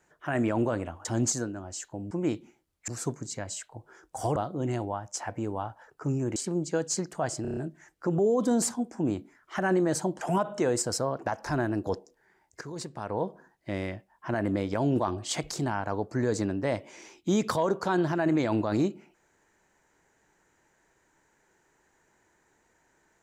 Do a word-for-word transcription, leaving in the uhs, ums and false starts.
하나님의 영광이라고 전지전능하시고 품이 무소부지하시고 거룩과 은혜와 자비와 긍휼이 심지어 질투하시는 그 모든 성품이 하나님의 성품 종합되어 있어서 나타나는 곳, 그것이 바로 하나님의 영광 쉐키나라고 불려지는데, 이 거룩한 하나님의 영광이